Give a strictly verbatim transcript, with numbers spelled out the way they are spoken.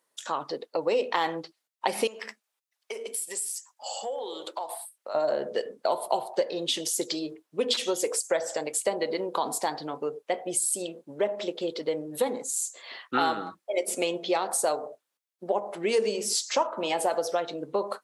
carted away. And I think it's this hold of, uh, the, of, of the ancient city, which was expressed and extended in Constantinople, that we see replicated in Venice, mm. um, in its main piazza. What really struck me as I was writing the book